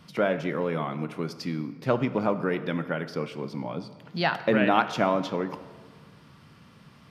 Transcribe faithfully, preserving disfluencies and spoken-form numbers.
strategy early on, which was to tell people how great democratic socialism was. Yeah. And right. not challenge Hillary Clinton.